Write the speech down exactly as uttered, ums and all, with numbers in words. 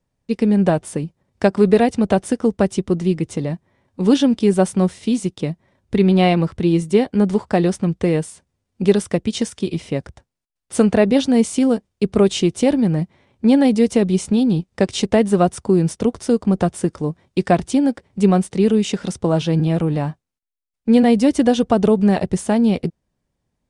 Рекомендаций. Как выбирать мотоцикл по типу двигателя. Выжимки из основ физики, применяемых при езде на двухколесном ТС. Гироскопический эффект. Центробежная сила и прочие термины не найдете объяснений, как читать заводскую инструкцию к мотоциклу и картинок, демонстрирующих расположение руля. Не найдете даже подробное описание